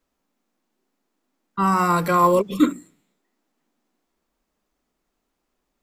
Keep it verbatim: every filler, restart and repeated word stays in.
Ah, cavolo.